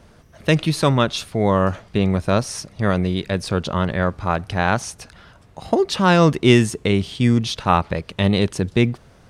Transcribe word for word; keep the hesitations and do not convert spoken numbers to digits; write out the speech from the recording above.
Thank you so much for being with us here on the EdSurge On Air podcast. Whole child is a huge topic, and it's a big